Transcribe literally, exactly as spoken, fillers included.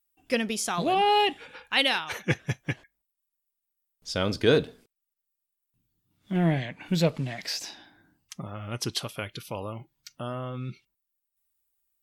gonna be solid. What? I know. Sounds good. All right, who's up next? Uh, that's a tough act to follow. Um,